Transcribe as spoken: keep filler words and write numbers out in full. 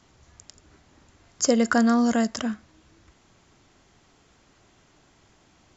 телеканал ретро